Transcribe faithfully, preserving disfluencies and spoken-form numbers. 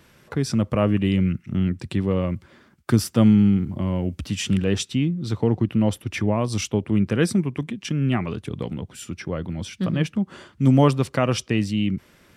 И са направили м, такива къстъм а, оптични лещи за хора, които носят очила, защото интересното тук е, че няма да ти е удобно, ако си с очила и го носиш mm-hmm. това нещо, но можеш да вкараш тези